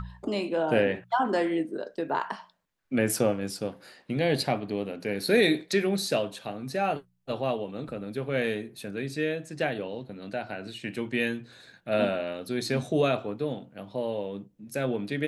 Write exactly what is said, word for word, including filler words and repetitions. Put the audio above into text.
那个一样的日子，对吧？没错，没错，应该是差不多的。对，所以这种小长假的话，我们可能就会选择一些自驾游，可能带孩子去周边，呃，做一些户外活动。然后在我们这边